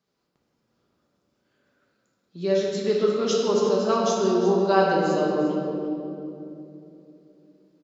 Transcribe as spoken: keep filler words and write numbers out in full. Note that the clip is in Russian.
Я же тебе только что сказал, что его гадов зовут.